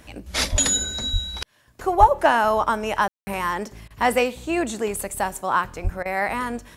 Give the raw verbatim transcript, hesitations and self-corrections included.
Cuoco, on the other hand, has a hugely successful acting career and